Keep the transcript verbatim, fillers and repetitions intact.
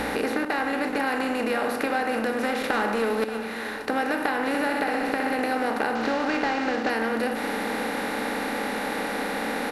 इसमें फैमिली पे ध्यान ही नहीं दिया, उसके बाद एकदम से शादी हो गई। तो मतलब फैमिली के साथ टाइम स्पेंड करने का मौका, अब जो भी टाइम मिलता है ना मुझे